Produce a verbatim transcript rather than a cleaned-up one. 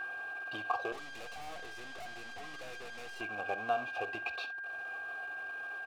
Die Kronblätter sind an den unregelmäßigen Rändern verdickt.